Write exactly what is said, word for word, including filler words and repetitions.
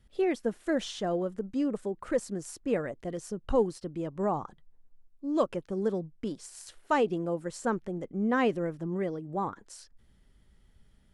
Here's the first show of the beautiful Christmas spirit that is supposed to be abroad. Look at the little beasts fighting over something that neither of them really wants.